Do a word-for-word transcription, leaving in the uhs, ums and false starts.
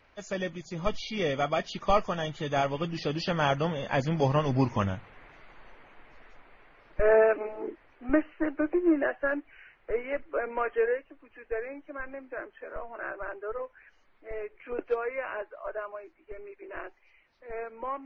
سلبریتی ها چیه و باید چی کار کنن که در واقع دوشادوش مردم از این بحران عبور کنن؟ مثل ببینین اصلا یه ماجرایی که وجود داره این که من نمیدونم چرا هنرمندا رو جدای از آدمای دیگه میبینن. ما